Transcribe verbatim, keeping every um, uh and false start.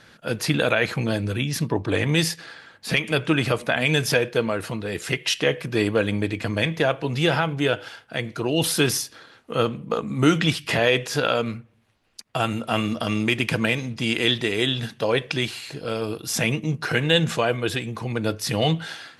Zielerreichung ein Riesenproblem ist. Es hängt natürlich auf der einen Seite mal von der Effektstärke der jeweiligen Medikamente ab. Und hier haben wir ein großes äh, Möglichkeit ähm, an, an, an Medikamenten, die L D L deutlich äh, senken können, vor allem also in Kombination